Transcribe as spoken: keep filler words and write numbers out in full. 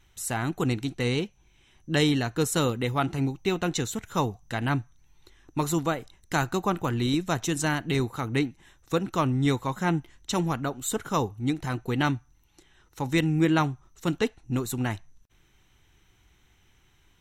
sáng của nền kinh tế. Đây là cơ sở để hoàn thành mục tiêu tăng trưởng xuất khẩu cả năm. Mặc dù vậy, cả cơ quan quản lý và chuyên gia đều khẳng định vẫn còn nhiều khó khăn trong hoạt động xuất khẩu những tháng cuối năm. Phóng viên Nguyên Long phân tích nội dung này.